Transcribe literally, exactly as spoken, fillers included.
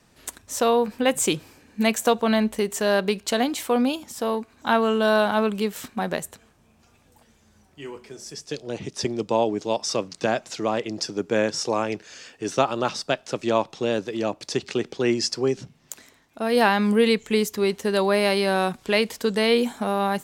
So let's see. Next opponent, it's a big challenge for me, so I will uh, I will give my best. You were consistently hitting the ball with lots of depth right into the baseline. Is that an aspect of your play that you're particularly pleased with? Uh, yeah, I'm really pleased with the way I uh, played today. Uh, I